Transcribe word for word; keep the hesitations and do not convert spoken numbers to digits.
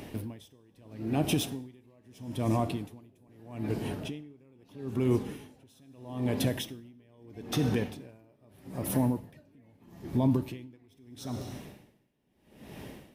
of my storytelling, not just when we did Rogers Hometown Hockey in twenty twenty-one, but Jamie would out of the clear blue just send along a text or email with a tidbit uh, of a former you know, Lumber King that was doing something.